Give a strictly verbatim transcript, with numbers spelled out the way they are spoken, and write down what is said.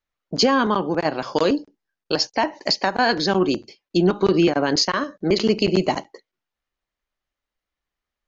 Ja amb el govern Rajoy, l'estat estava exhaurit i no podia avançar més liquiditat.